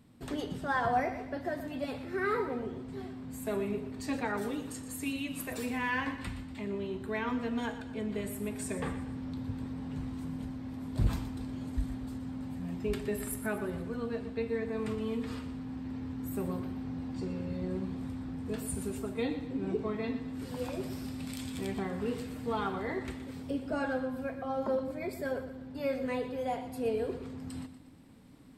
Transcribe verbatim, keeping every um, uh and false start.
Wheat flour because we didn't have any. So we took our wheat seeds that we had and we ground them up in this mixer. And I think this is probably a little bit bigger than we need. So we'll do this. Does this look good? You want to pour it in? Yes. There's our wheat flour. It got over all over, so yours might do that too.